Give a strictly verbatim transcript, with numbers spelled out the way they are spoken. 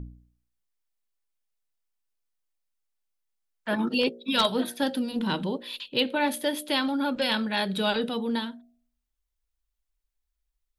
তাহলে কি অবস্থা তুমি ভাবো। এরপর আস্তে আস্তে এমন হবে আমরা জল পাবো না।